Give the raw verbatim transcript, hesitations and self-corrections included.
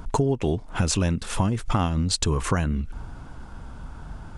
Caudle has lent five pounds to a friend.